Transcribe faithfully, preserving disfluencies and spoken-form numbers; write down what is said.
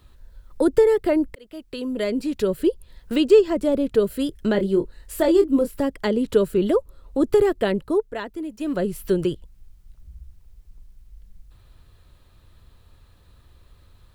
Uttarakhand cricket team Ranji trophy, Vijay Hazare trophy మరియు సయ్యద్ ముస్తాక్ అలీ ట్రోఫీల్లో ఉత్తరాఖండ్కు ప్రాతినిధ్యం వహిస్తుంది.